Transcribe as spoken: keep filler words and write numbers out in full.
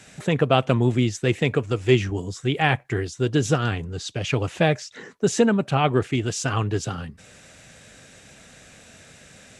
think about the movies, they think of the visuals, the actors, the design, the special effects, the cinematography, the sound design.